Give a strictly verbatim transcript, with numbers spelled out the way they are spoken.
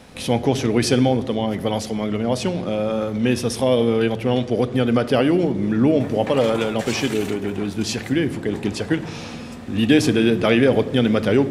qui sont en cours sur le ruissellement, notamment avec Valence Romain Agglomération, euh, mais ça sera euh, éventuellement pour retenir des matériaux. L'eau, on ne pourra pas l'empêcher de, de, de, de circuler, il faut qu'elle qu'elle circule. L'idée, c'est d'arriver à retenir des matériaux